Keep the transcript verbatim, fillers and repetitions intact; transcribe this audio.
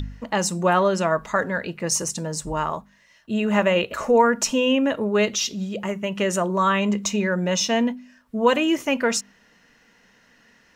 as well as our partner ecosystem as well. You have a core team, which I think is aligned to your mission. What do you think are